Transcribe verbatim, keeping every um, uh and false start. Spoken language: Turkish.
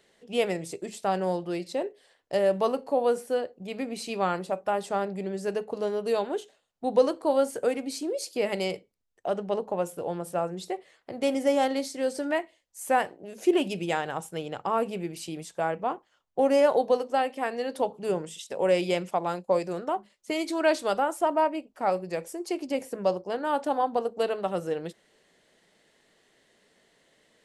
Diyemedim işte üç tane olduğu için. Eee, balık kovası gibi bir şey varmış. Hatta şu an günümüzde de kullanılıyormuş. Bu balık kovası öyle bir şeymiş ki hani adı balık kovası olması lazım işte. Hani denize yerleştiriyorsun ve sen file gibi yani aslında yine ağ gibi bir şeymiş galiba. Oraya o balıklar kendini topluyormuş işte oraya yem falan koyduğunda. Sen hiç uğraşmadan sabah bir kalkacaksın, çekeceksin balıklarını. Aa tamam balıklarım da hazırmış.